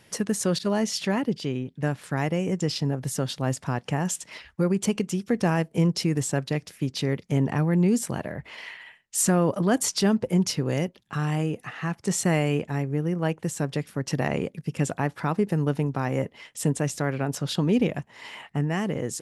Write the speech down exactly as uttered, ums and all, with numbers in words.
to the Socialized Strategy, the Friday edition of the Socialized podcast, where we take a deeper dive into the subject featured in our newsletter. So let's jump into it. I have to say, I really like the subject for today because I've probably been living by it since I started on social media. And that is,